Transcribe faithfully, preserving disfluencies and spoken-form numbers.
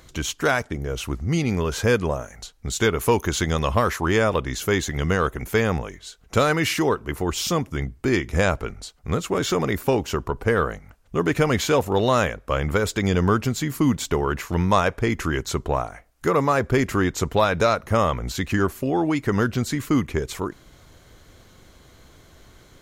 distracting us with meaningless headlines instead of focusing on the harsh realities facing American families. Time is short before something big happens, and that's why so many folks are preparing. They're becoming self-reliant by investing in emergency food storage from My Patriot Supply. Go to my patriot supply dot com and secure four-week emergency food kits for